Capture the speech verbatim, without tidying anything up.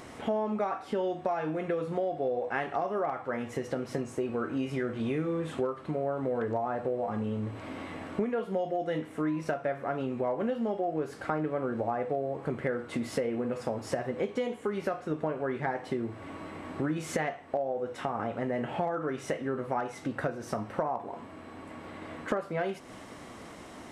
Palm got killed by Windows Mobile and other operating systems since they were easier to use, worked more, more reliable. I mean, Windows Mobile didn't freeze up every, I mean, while Windows Mobile was kind of unreliable compared to, say, Windows Phone seven, it didn't freeze up to the point where you had to reset all the time and then hard reset your device because of some problem. Trust me, I used